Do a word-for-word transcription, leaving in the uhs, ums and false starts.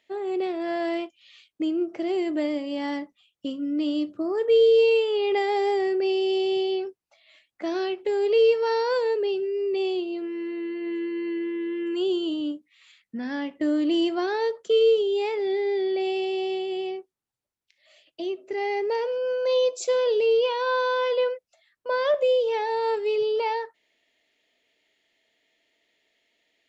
നിൻ കൃപയാൽ എന്നെ പൊതിയണമേ. കാട്ടൊലിവാമെന്നെയും നീ നാട്ടൊലിവാക്കിയല്ലേ. എത്ര നന്ദി ചൊല്ലിയാലും മതിയാവില്ല